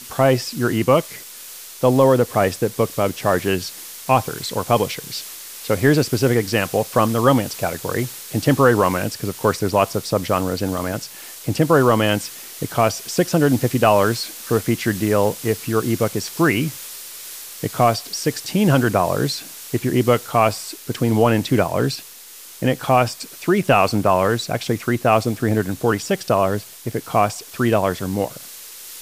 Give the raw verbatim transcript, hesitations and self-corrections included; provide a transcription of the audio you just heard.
price your ebook, the lower the price that BookBub charges authors or publishers. So here's a specific example from the romance category, contemporary romance, because of course there's lots of subgenres in romance. Contemporary romance, it costs six hundred fifty dollars for a featured deal if your ebook is free. It costs sixteen hundred dollars if your ebook costs between one and two dollars. And it costs three thousand dollars, actually three thousand three hundred forty-six dollars, if it costs three dollars or more.